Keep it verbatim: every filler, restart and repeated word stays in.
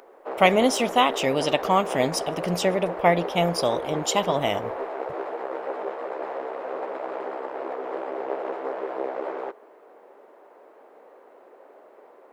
Prime Minister Thatcher was at a conference of the Conservative Party Council in Cheltenham.